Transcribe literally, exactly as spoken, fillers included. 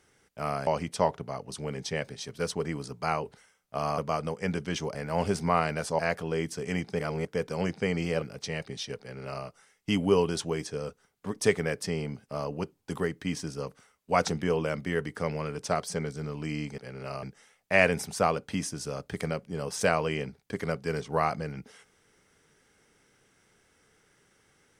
Uh, all he talked about was winning championships. That's what he was about, uh, about no individual. And on his mind, that's all accolades or anything like that. The only thing he had a championship, and uh, he willed his way to taking that team uh, with the great pieces of watching Bill Laimbeer become one of the top centers in the league, and uh, adding some solid pieces, uh, picking up, you know, Sally and picking up Dennis Rodman. And